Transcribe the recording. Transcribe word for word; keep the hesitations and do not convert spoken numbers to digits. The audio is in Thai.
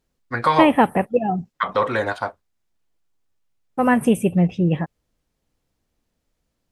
มันก็ใช่ค่ะแป๊บเดียวขับรถเลยนะครับประมาณสี่สิบนาทีค่ะ